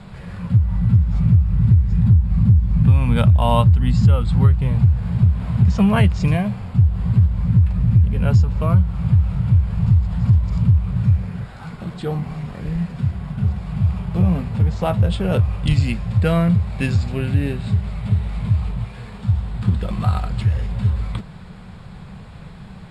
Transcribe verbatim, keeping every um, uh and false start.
Boom, we got all three subs working. Get some lights, you know? You getting us some fun? Jump right here. Boom, we can slap that shit up. Easy, done. This is what it is. Puta madre.